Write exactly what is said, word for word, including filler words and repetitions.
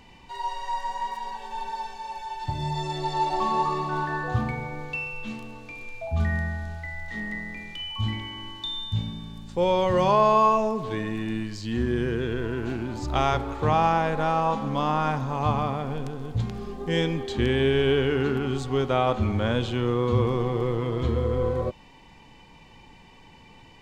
For all these years I've cried out my heart in tears without measure.